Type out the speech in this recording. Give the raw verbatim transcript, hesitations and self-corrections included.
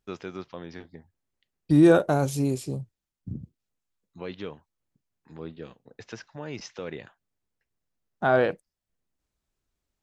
Dos tres para mí, ¿sí o qué? Sí, a- ah, sí, sí. Voy yo, voy yo. Esta es como de historia. A ver,